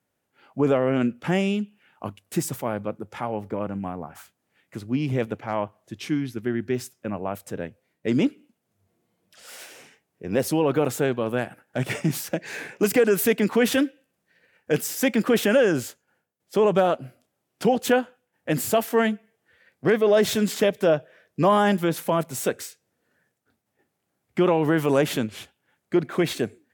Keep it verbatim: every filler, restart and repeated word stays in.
Whether I own pain, I'll testify about the power of God in my life, because we have the power to choose the very best in our life today. Amen? And that's all I've got to say about that. Okay, so let's go to the second question. Its second question is, it's all about torture and suffering. Revelation chapter nine, verse five to six. Good old Revelation. Good question.